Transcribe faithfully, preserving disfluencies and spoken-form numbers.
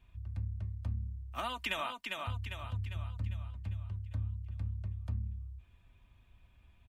沖縄沖縄沖縄沖縄沖縄沖縄沖縄